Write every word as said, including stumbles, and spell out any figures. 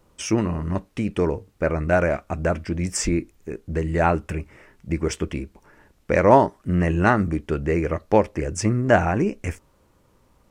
Nessuno, non ho titolo per andare a, a dar giudizi eh, degli altri di questo tipo, però nell'ambito dei rapporti aziendali è